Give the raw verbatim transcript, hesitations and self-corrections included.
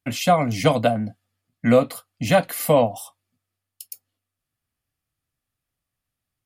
Charles Jordan, l'autre Jacques Faure.